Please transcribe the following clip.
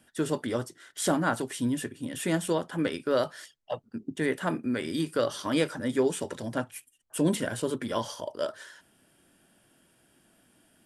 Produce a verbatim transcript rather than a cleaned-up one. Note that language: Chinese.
就是说比较像纳州平均水平。虽然说它每个呃，对它每一个行业可能有所不同，但总体来说是比较好的。